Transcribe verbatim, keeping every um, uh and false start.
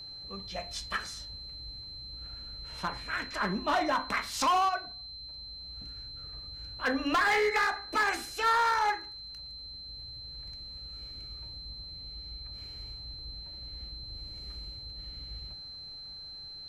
Und jetzt das. Verrat an meiner Person! An meiner Person!